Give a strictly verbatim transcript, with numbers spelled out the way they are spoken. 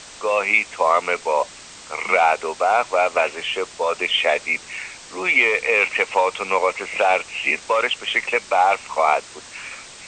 گاهی توأم با رعد و برق و وزش باد شدید. روی ارتفاعات و نقاط سردسیر بارش به شکل برف خواهد بود.